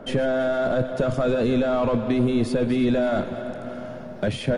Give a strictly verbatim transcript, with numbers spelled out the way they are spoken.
شاء اتخذ إلى ربه سبيلا.